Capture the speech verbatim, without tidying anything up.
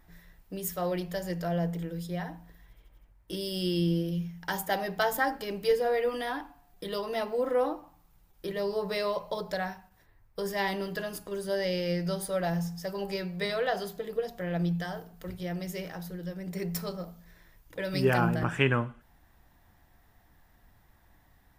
mis favoritas de toda la trilogía. Y hasta me pasa que empiezo a ver una y luego me aburro y luego veo otra. O sea, en un transcurso de dos horas. O sea, como que veo las dos películas para la mitad porque ya me sé absolutamente todo. Pero me Ya, encantan. imagino.